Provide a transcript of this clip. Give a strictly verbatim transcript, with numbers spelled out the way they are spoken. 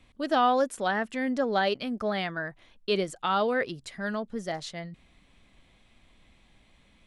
With all its laughter and delight and glamour, it is our eternal possession.